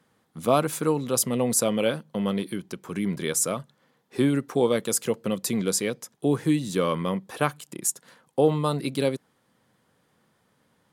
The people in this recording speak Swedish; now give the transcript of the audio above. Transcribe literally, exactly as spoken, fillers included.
Varför åldras man långsammare om man är ute på rymdresa? Hur påverkas kroppen av tyngdlöshet? Och hur gör man praktiskt om man är gravid?